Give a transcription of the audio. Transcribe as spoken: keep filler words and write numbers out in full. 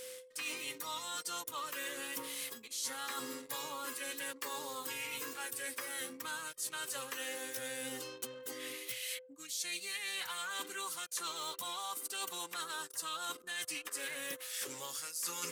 دی ما دوباره میشم با دل ما اینقدر همت نداره گوشه ابر و حتی آفتاب و مهتاب ندیده ماه